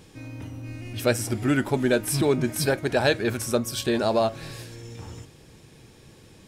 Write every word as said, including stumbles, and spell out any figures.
Ich weiß, es ist eine blöde Kombination, den Zwerg mit der Halbelfe zusammenzustellen, aber